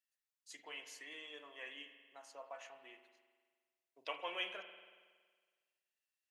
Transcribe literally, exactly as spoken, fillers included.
se conheceram e aí nasceu a paixão deles. Então, quando entra